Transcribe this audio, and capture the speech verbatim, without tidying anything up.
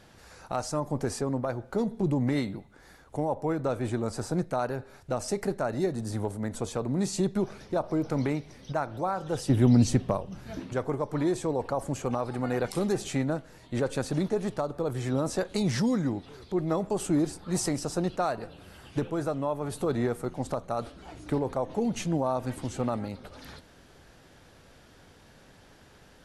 A ação aconteceu no bairro Campo do Meio, com o apoio da Vigilância Sanitária, da Secretaria de Desenvolvimento Social do município e apoio também da Guarda Civil Municipal. De acordo com a polícia, o local funcionava de maneira clandestina e já tinha sido interditado pela Vigilância em julho por não possuir licença sanitária. Depois da nova vistoria, foi constatado que o local continuava em funcionamento.